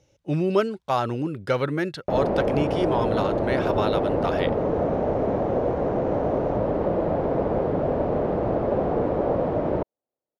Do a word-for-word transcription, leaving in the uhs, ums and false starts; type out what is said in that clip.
عموماً قانون گورنمنٹ اور تکنیکی معاملات میں حوالہ بنتا ہے۔